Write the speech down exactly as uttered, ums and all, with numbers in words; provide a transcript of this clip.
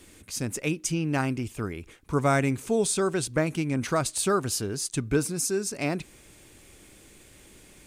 since eighteen ninety-three, providing full-service banking and trust services to businesses and